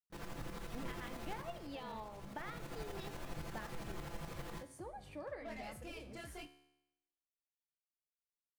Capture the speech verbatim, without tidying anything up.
Nagayo. Baki ni Baki. It's so much shorter in Japanese. Es que yo sé